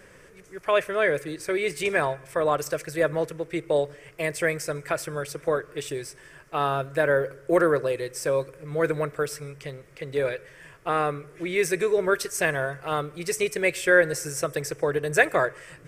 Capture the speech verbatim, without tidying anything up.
you're probably familiar with. So we use Gmail for a lot of stuff because we have multiple people answering some customer support issues uh, that are order related. So more than one person can, can do it. Um, we use the Google Merchant Center. Um, you just need to make sure, and this is something supported in Zencart,